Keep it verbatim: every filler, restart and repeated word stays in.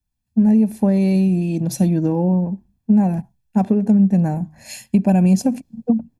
Nadie fue y nos ayudó, nada, absolutamente nada. Y para mí eso fue